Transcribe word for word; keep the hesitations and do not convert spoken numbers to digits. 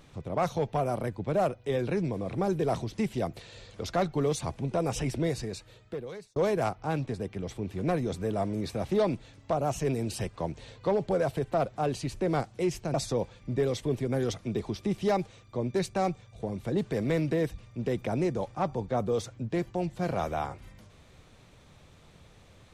Trabajo para recuperar el ritmo normal de la justicia. Los cálculos apuntan a seis meses, pero eso era antes de que los funcionarios de la Administración parasen en seco. ¿Cómo puede afectar al sistema este caso de los funcionarios de justicia? Contesta Juan Felipe Méndez, de Canedo Abogados de Ponferrada.